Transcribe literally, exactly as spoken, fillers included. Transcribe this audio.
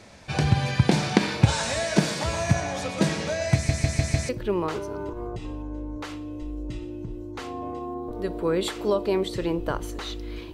Cremosa. Depois coloquem a mistura em taças